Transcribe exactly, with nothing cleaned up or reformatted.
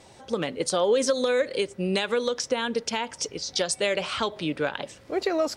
It's always alert. It never looks down to text. It's just there to help you drive. Weren't you a little